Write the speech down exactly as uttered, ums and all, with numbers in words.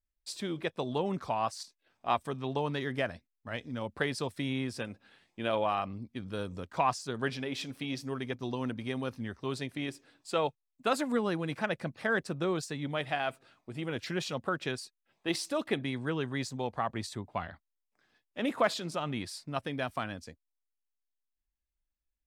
to get the loan costs uh, for the loan that you're getting, right? You know, appraisal fees and, you know, um, the, the costs of origination fees in order to get the loan to begin with and your closing fees. So it doesn't really, when you kind of compare it to those that you might have with even a traditional purchase, they still can be really reasonable properties to acquire. Any questions on these? Nothing down financing.